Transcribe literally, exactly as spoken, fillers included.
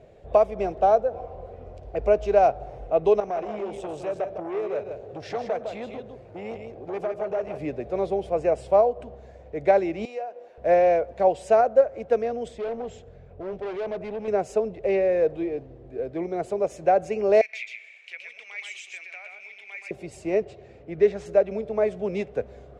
Pavimentada é para tirar a Dona Maria, o seu Zé da poeira do chão batido e levar a qualidade de vida. Então nós vamos fazer asfalto, galeria, é, calçada e também anunciamos um programa de iluminação, é, de, de iluminação das cidades em L E D, que é muito mais sustentável, muito mais eficiente e deixa a cidade muito mais bonita.